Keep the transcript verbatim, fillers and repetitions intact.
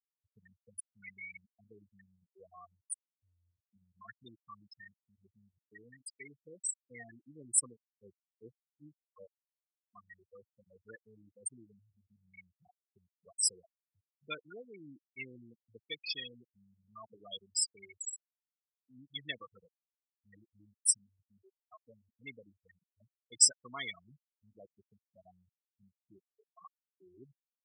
just finding other than blogs, marketing content on a freelance basis, and even some of the first piece of my work that I've written doesn't even have any manufacturing whatsoever. But really, in the fiction and novel writing space, you, you've never heard of it. And it's out there anybody's written, except for my own. I'd like to think that I'm in the food.